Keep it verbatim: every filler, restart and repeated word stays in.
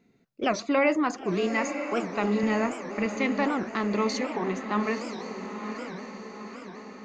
Las flores masculinas o estaminadas presentan un androceo con estambres.